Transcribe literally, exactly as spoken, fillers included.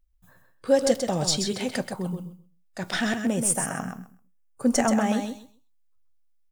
เพื่อจะต่อชีวิตให้กับคุณกับฮาร์ทเมดสามคุณจะเอาไหม